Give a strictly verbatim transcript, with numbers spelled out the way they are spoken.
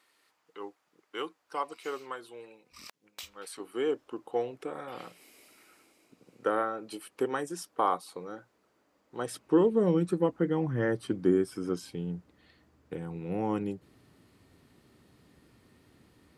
Eu, eu tava querendo mais um, um S U V por conta da, de ter mais espaço, né? Mas provavelmente eu vou pegar um hatch desses assim, é um Onix.